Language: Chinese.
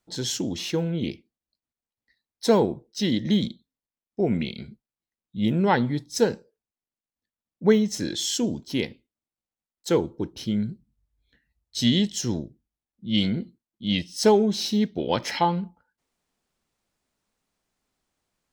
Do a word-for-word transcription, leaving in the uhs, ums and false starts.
之束凶也。纣既立不敏，淫乱于政，微子数谏，纣不听。及主淫以周西伯昌，